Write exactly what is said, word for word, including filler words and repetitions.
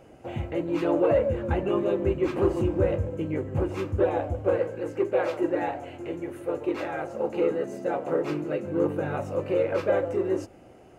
And you know what? I know I made your pussy wet and your pussy fat, but let's get back to that. And your fucking ass. Okay, let's stop hurting like real fast. Okay, I'm back to this.